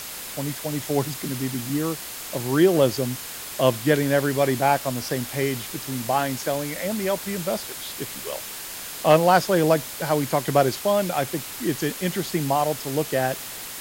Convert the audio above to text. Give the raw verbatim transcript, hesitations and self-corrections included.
twenty twenty-four is going to be the year of realism, of getting everybody back on the same page between buying, selling, and the L P investors, if you will. Uh, and lastly, I like how we talked about his fund. I think it's an interesting model to look at